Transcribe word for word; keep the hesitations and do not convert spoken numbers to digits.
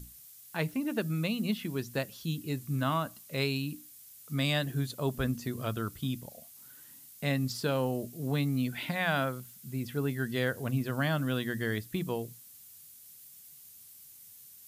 I think that the main issue is that he is not a man who's open to other people. And so when you have these really gregarious, when he's around really gregarious people,